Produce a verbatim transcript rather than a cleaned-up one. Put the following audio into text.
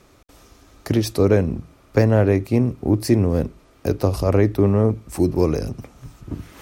Kristoren penarekin utzi nuen, eta jarraitu nuen futbolean.